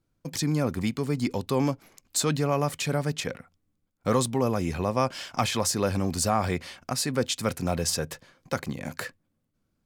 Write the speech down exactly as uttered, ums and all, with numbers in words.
přiměl k výpovědi o tom, co dělala včera večer. Rozbolela jí hlava a šla si lehnout záhy, asi ve čtvrt na deset, tak nějak.